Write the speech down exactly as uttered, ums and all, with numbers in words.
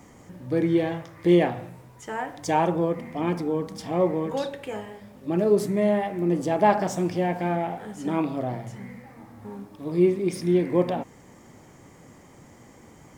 बरिया पेया चार चार गोट पाँच गोट छः गोट। गोट क्या है? माने उसमें माने ज़्यादा का संख्या का अच्छा, नाम हो रहा है, वही इसलिए गोट।